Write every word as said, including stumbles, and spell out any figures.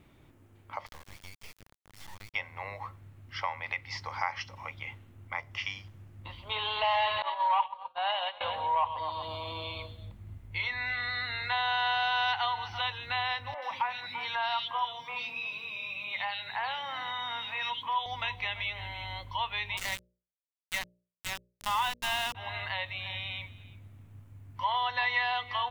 هفتاد و یک سوره نوح شامل بیست و هشت آیه مکی. بسم الله الرحمن الرحیم. إنا أرسلنا نوحا إلى قومه أن أنذر قومك من قبل أن يأتيهم عذاب أليم. قال يا قوم